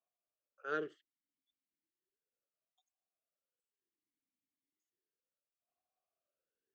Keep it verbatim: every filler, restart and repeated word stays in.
عارف.